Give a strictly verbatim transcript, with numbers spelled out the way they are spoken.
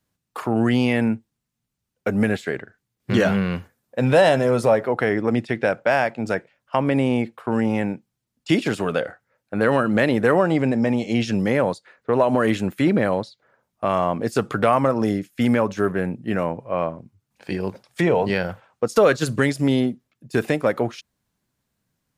Korean administrator. Yeah. Mm-hmm. And then it was like, okay, let me take that back. And it's like, how many Korean teachers were there? And there weren't many. There weren't even many Asian males. There were a lot more Asian females. Um, it's a predominantly female-driven, you know, um, field. Field. Yeah. But still, it just brings me to think like, oh, sh-